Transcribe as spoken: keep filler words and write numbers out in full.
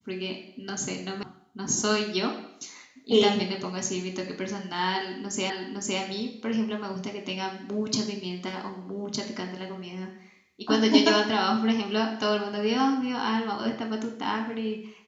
porque no sé, no, no soy yo. Y sí. También le pongo así mi toque personal, no sé, no sé, a mí, por ejemplo, me gusta que tenga mucha pimienta o mucha picante la comida. Y cuando yo llevo al trabajo, por ejemplo, todo el mundo, Dios mío, Alma, vos estás para tu tupper y